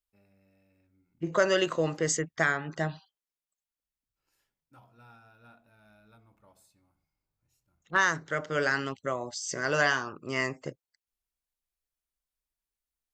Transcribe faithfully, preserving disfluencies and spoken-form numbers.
Di Ehm, quando li compie settanta? no, la- la- eh, l'anno prossimo. Questa. Ah, proprio l'anno prossimo. Allora, niente.